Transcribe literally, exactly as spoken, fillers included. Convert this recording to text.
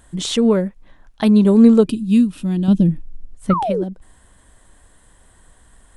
Sure, I need only look at you for another, said Caleb.